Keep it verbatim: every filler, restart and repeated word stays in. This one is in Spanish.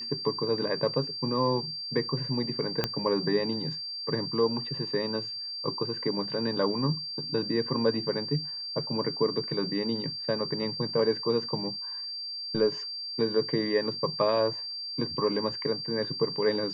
por cosas de las etapas, uno ve cosas muy diferentes a como las veía niños. Por ejemplo, muchas escenas o cosas que muestran en la uno, las vi de forma diferente a como recuerdo que las vi de niño. O sea, no tenía en cuenta varias cosas como las, las, lo que vivían los papás, los problemas que eran tener superpoderes en las